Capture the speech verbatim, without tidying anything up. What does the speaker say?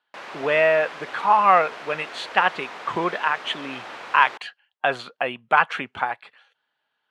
where the car, when it's static, could actually act as a battery pack